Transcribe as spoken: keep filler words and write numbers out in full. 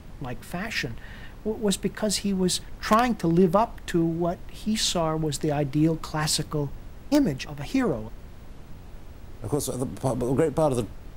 like fashion was because he was trying to live up to what he saw was the ideal classical image of a hero. Of course, the, a great part of the